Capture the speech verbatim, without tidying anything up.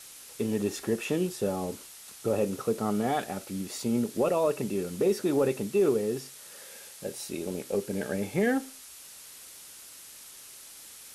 in the description, so go ahead and click on that after you've seen what all it can do. And basically what it can do is, let's see, let me open it right here.